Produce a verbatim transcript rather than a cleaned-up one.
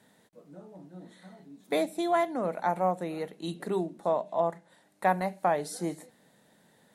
Beth yw enw'r aroddir i grŵp o organebau sydd